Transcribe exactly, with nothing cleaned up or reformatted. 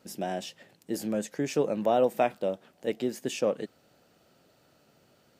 smash is the most crucial and vital factor that gives the shot its